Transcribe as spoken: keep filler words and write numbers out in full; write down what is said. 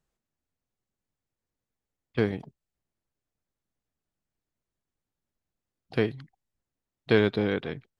对对对对对对对。